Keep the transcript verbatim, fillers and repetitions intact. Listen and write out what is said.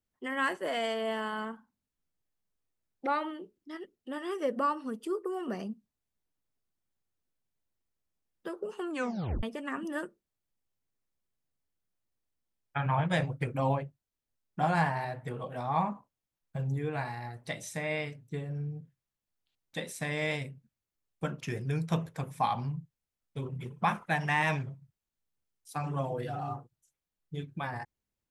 Nó nói về ờ, bom, nó, nó nói về bom hồi trước đúng không bạn? Tôi cũng không nhớ này cho lắm nữa. Nó nói về một tiểu đội, đó là tiểu đội đó hình như là chạy xe trên chạy xe vận chuyển lương thực thực phẩm từ miền Bắc ra Nam, xong rồi ờ, nhưng mà